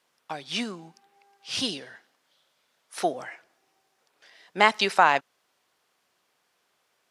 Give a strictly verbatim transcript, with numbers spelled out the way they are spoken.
are you here for? Matthew five.